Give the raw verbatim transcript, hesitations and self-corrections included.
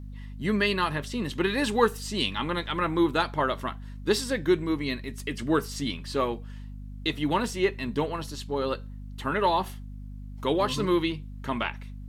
You may not have seen this, but it is worth seeing. I'm gonna I'm gonna move that part up front. This is a good movie, and it's it's worth seeing. So if you want to see it and don't want us to spoil it, turn it off, go watch the movie, come back.